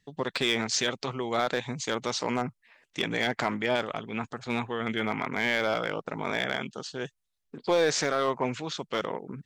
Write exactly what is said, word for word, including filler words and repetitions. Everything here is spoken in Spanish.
porque en ciertos lugares, en ciertas zonas, tienden a cambiar. Algunas personas juegan de una manera, de otra manera, entonces puede ser algo confuso, pero